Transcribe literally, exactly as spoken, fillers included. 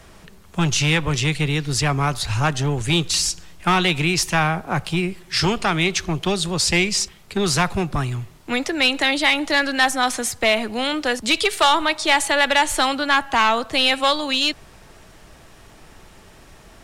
Bom dia, bom dia, queridos e amados rádio ouvintes. É uma alegria estar aqui juntamente com todos vocês que nos acompanham. Muito bem, então já entrando nas nossas perguntas, de que forma que a celebração do Natal tem evoluído